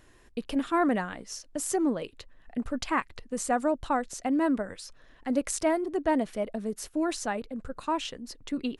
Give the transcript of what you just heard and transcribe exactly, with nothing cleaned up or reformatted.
It can harmonize, assimilate, and protect the several parts and members, and extend the benefit of its foresight and precautions to each.